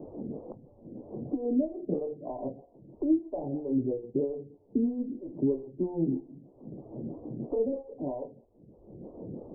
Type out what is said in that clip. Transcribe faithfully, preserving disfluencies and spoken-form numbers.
So let us work out if time and vector is equal to product of